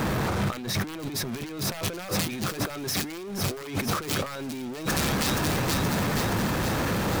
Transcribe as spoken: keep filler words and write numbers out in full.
On the screen will be some videos popping up. You can click on the screens, or you can click on the link